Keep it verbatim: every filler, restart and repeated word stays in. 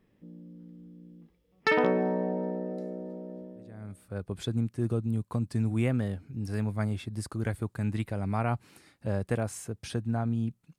W poprzednim tygodniu kontynuujemy zajmowanie się dyskografią Kendricka Lamara. Teraz przed nami